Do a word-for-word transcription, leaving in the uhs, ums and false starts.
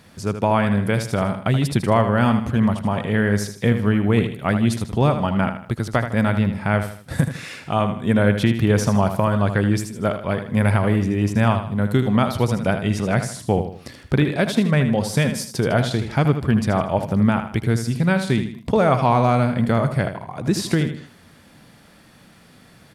As a buyer and investor, I used to drive around pretty much my areas every week. I used to pull out my map because back then I didn't have, um, you know, G P S on my phone like I used to, that, like, you know, how easy it is now. You know, Google Maps wasn't that easily accessible. But it actually made more sense to actually have a printout of the map because you can actually pull out a highlighter and go, okay, this street